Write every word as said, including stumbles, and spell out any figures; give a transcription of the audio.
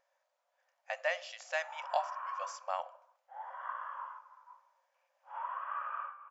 And then she sent me off with a smile.